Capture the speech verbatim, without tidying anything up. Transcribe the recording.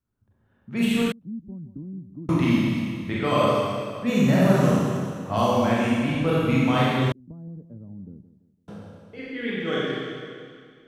We should keep on doing good deeds because we never know how many people we might inspire around us. If you enjoyed it,